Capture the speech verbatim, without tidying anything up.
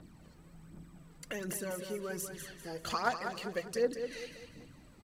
And so he was uh, caught and convicted